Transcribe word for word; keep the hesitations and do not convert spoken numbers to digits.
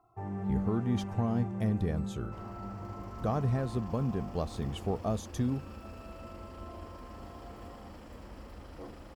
He heard his cry and answered. God has abundant blessings for us too.